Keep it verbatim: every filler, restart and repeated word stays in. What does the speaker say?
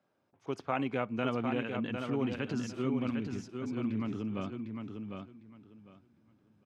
kurz Panik gehabt und dann kurz aber Panik wieder entflohen. Ich wette, es ist irgendwann irgendjemand drin war.